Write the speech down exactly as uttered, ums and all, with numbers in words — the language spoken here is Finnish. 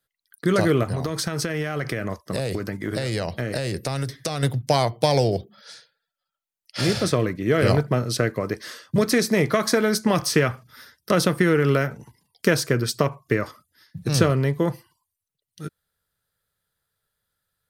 Kyllä, Ta, kyllä, joo. mutta onko hän sen jälkeen ottanut ei, kuitenkin yhden? Ei ole, ei. ei. Tämä on nyt tää on niinku pa- paluu. Niinpä se olikin, joo, joo. joo nyt mä sekoitin. Mutta siis niin, kaksi edellistä matsia, Tyson Furylle keskeytystappio. Mm. Se on niinku